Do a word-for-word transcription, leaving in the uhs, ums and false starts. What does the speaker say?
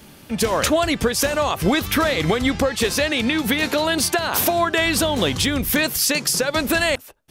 twenty percent off with trade when you purchase any new vehicle in stock. Four days only, June fifth, sixth, seventh, and eighth.